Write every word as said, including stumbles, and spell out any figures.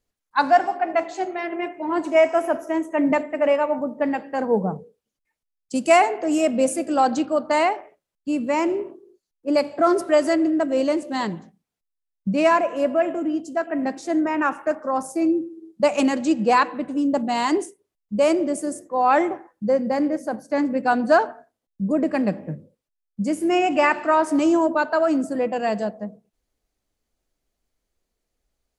अगर वो conduction band में पहुंच गए तो सब्सटेंस कंडक्ट करेगा, वो गुड कंडक्टर होगा। ठीक है, तो ये बेसिक लॉजिक होता है कि when electrons present in the valence band they are able to reach the conduction band after crossing the energy gap between the bands, then this is called then then this substance becomes a good conductor. जिसमें ये gap cross नहीं हो पाता वो insulator रह जाता है।